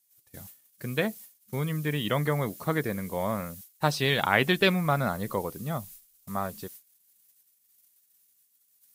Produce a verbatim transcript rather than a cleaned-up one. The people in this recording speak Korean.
같아요. 근데 부모님들이 이런 경우에 욱하게 되는 건 사실 아이들 때문만은 아닐 거거든요. 아마 이제